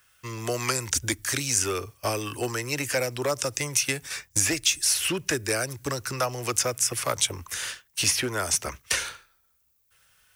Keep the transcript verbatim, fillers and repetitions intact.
moment de criză al omenirii care a durat, atenție, zeci, sute de ani până când am învățat să facem chestiunea asta.